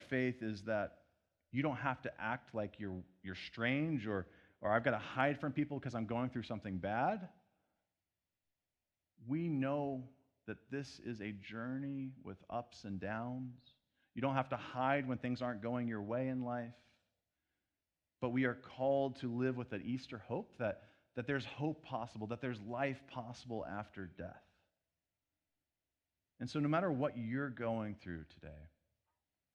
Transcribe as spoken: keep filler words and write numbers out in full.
faith is that you don't have to act like you're you're strange or or I've got to hide from people because I'm going through something bad. We know that this is a journey with ups and downs. You don't have to hide when things aren't going your way in life. But we are called to live with an Easter hope that, that there's hope possible, that there's life possible after death. And so no matter what you're going through today,